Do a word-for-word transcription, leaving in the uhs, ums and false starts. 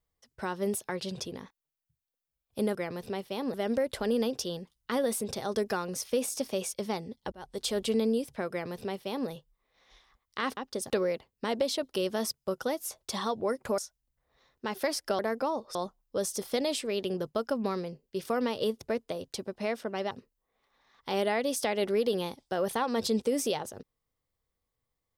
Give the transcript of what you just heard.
Province, Argentina. In a program with my family, November twenty nineteen, I listened to Elder Gong's face-to-face event about the children and youth program with my family. Afterward, my bishop gave us booklets to help work towards. My first goal, our goal, was to finish reading the Book of Mormon before my eighth birthday to prepare for my baptism. I had already started reading it, but without much enthusiasm.